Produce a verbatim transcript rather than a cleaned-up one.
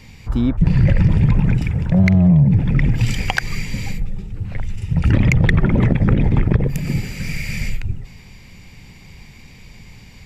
deep.